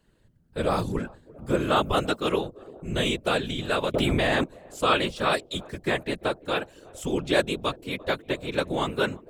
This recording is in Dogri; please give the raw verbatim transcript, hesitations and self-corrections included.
राहुल, गल्लां बंद करो, नेईं तां लीलावती मैम साढ़े शा इक घैंटे तक्कर सूरजै दी बक्खी टकटकी लगोआङन।